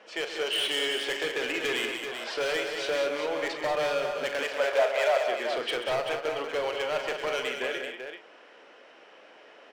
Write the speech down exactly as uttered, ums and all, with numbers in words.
Ție să-și secrete liderii săi să nu dispară mecanismele de admirație din societate, pentru că o generație fără lideri